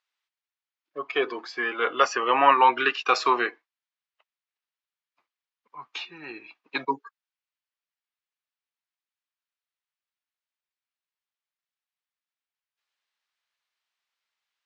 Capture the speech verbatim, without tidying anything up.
Ok, donc c'est là, c'est vraiment l'anglais qui t'a sauvé. Ok. Et donc,